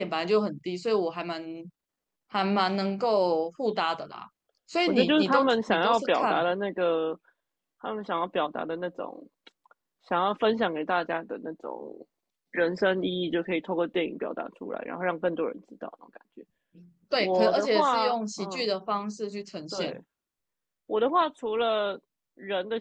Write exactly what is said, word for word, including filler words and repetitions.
本来就很低，所以我还蛮还蛮能够互搭的啦。所以你就是他们想要表达的那个，他们想要表达的那种，想要分享给大家的那种人生意义，就可以透过电影表达出来，然后让更多人知道那种感觉。对，可而且是用喜剧的方式去呈现。嗯、我的话，除了人的